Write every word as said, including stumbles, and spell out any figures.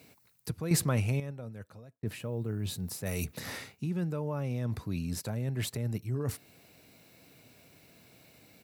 to place my hand on their collective shoulders and say, even though I am pleased, I understand that you're a